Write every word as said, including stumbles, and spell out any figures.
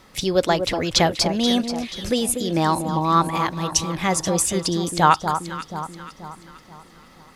If you would like to reach out to me, please email mom at my teen has O C D dot com.